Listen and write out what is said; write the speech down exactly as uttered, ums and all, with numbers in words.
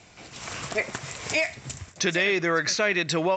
Here, here. Today, they're excited to welcome